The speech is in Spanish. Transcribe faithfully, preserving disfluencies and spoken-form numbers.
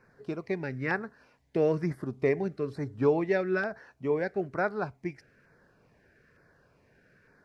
Quiero que mañana todos disfrutemos, entonces yo voy a hablar, yo voy a comprar las pizzas